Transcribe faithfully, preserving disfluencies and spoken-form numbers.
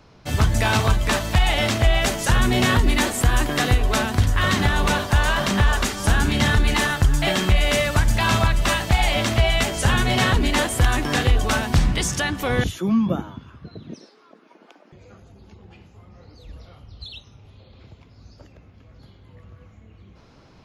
Zumba.